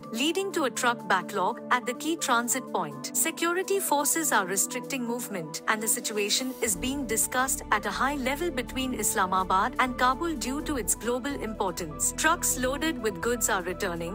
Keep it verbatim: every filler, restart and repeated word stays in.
leading to a truck backlog at the key transit point. Security forces are restricting movement, and the situation is being discussed at a high level between Islamabad and Kabul due to its global importance. Trucks loaded with goods are returning,